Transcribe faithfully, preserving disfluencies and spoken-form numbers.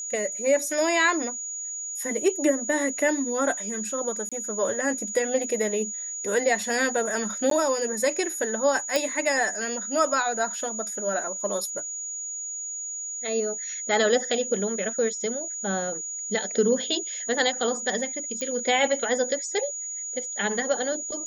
ك- هي في ثانوية عامة. فلقيت جنبها كام ورق هي مشخبطة فيه، فبقول لها انت بتعملي كده ليه؟ تقول لي عشان انا ببقى مخنوقة وانا بذاكر، فاللي هو اي حاجة انا مخنوقة بقعد اشخبط في الورقة وخلاص بقى. ايوه. لا انا اولاد خالي كلهم بيعرفوا يرسموا، ف لا تروحي مثلا هي خلاص بقى ذاكرت كتير وتعبت وعايزه تفصل، تفت... عندها بقى نوت بوك